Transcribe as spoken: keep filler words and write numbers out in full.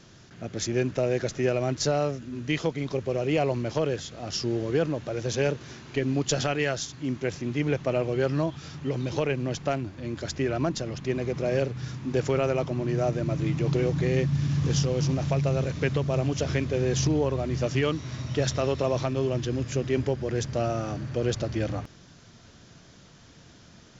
La presidenta de Castilla-La Mancha dijo que incorporaría a los mejores a su gobierno. Parece ser que en muchas áreas imprescindibles para el gobierno los mejores no están en Castilla-La Mancha, los tiene que traer de fuera de la Comunidad de Madrid. Yo creo que eso es una falta de respeto para mucha gente de su organización que ha estado trabajando durante mucho tiempo por esta, por esta tierra.